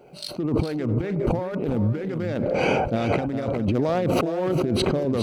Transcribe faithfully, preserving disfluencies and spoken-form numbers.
So they're playing a big part in a big event uh, coming up on July fourth. It's called the